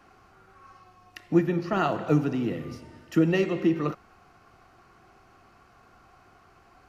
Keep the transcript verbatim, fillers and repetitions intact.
We've been proud over the years to enable people